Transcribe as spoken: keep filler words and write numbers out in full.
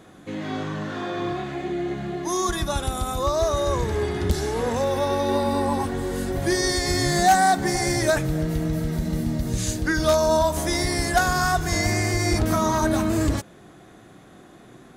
Lo